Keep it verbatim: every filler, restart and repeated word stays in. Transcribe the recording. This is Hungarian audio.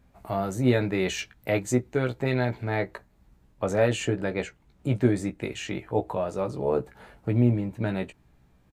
Az i en dés exit történetnek az elsődleges időzítési oka az az volt, hogy mi, mint menedzser